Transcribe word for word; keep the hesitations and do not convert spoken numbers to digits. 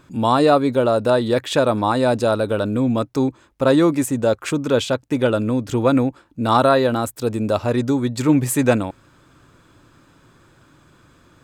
ಮಾಯಾವಿಗಳಾದ ಯಕ್ಷರ ಮಾಯಾಜಾಲಗಳನ್ನು ಮತ್ತು ಪ್ರಯೋಗಿಸಿದ ಕ್ಷುದ್ರ ಶಕ್ತಿಗಳನ್ನು ಧ್ರುವನು ನಾರಾಯಣಾಸ್ತ್ರದಿಂದ ಹರಿದು ವಿಜೃಂಭಿಸಿದನು.